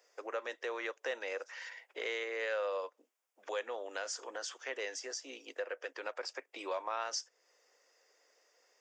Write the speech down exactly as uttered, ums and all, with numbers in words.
seguramente voy a obtener eh, bueno, unas, unas sugerencias y, y de repente una perspectiva más